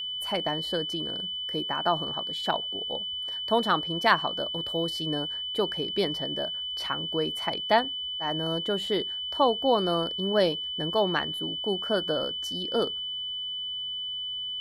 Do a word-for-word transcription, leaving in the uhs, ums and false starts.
菜单设计呢可以达到很好的效果哦。通常评价好的 お通し呢就可以变成的常规菜单。来呢就是透过呢因为能够满足顾客的饥饿，